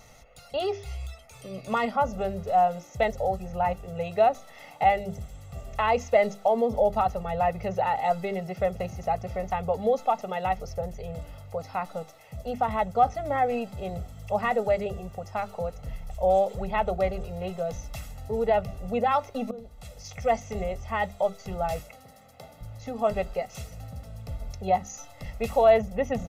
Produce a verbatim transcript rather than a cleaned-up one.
if my husband um, spent all his life in Lagos, and I spent almost all parts of my life, because I, I've been in different places at different times, but most part of my life was spent in Port Harcourt. If I had gotten married in, or had a wedding in Port Harcourt, or we had a wedding in Lagos, we would have, without even stressing it, had up to like two hundred guests. Yes, because this is